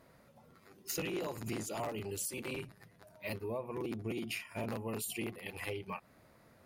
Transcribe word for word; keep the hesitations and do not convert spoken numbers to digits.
Three of these are in the city: at Waverley Bridge, Hanover Street and Haymarket.